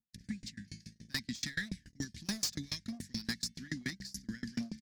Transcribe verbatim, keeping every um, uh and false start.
Preacher. Thank you, Sherry. We're pleased to welcome for the next three weeks the Reverend